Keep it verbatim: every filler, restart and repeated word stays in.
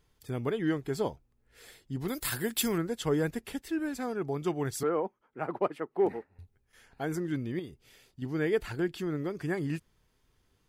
지난번에 유형께서 이분은 닭을 키우는데 저희한테 캐틀벨 사연을 먼저 보냈어요. 라고 하셨고 안승준 님이 이분에게 닭을 키우는 건 그냥 일